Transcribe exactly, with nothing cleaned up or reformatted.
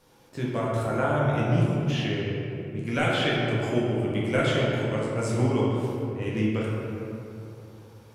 בהתחלה הם הניחו שבגלל שהם תמכו בו ובגלל שהם עזרו לו להיבחר